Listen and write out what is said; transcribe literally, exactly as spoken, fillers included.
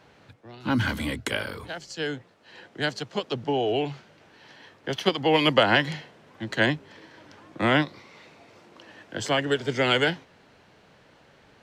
Right. I'm having a go. We have to, we have to put the ball, we have to put the ball in the bag, okay? All right. Now slide a bit to the driver.